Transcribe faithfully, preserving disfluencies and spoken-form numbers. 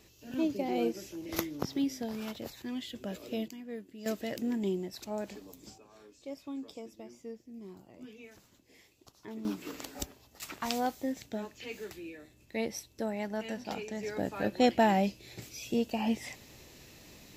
Hey guys, it's me Sylvia. I just finished a book. Here's my review of it, and the name is called Just One Kiss by Susan Miller. Um, I love this book. Great story. I love this author's book. Okay, bye. See you guys.